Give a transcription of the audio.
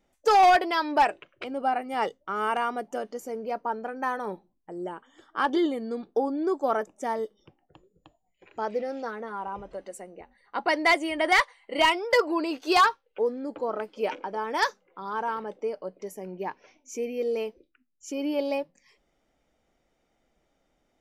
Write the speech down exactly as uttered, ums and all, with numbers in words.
Third number എന്ന് പറഞ്ഞാൽ ആറാമത്തെ ഒറ്റ സംഖ്യ പന്ത്രണ്ടാണോ? അല്ല. അതിൽ നിന്നും ഒന്ന് കുറച്ചാൽ പതിനൊന്നാണ് ആറാമത്തെ ഒറ്റ സംഖ്യ. അപ്പൊ എന്താ ചെയ്യേണ്ടത്? രണ്ട് ഗുണിക്കുക, ഒന്ന് കുറയ്ക്കുക. അതാണ് ആറാമത്തെ ഒറ്റ സംഖ്യ. ശരിയല്ലേ? ശരിയല്ലേ?